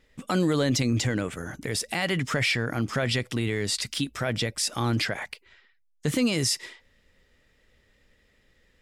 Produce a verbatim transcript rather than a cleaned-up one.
unrelenting turnover. There's added pressure on project leaders to keep projects on track. The thing is,